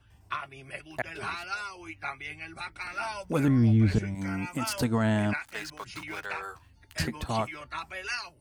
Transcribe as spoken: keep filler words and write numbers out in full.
Whether you're using Instagram, Facebook, Twitter, TikTok,